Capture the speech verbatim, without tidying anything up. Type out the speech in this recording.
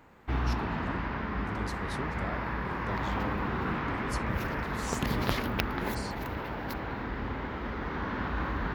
szkolenia w ten sposób, tak? Także powiedzmy, że to jest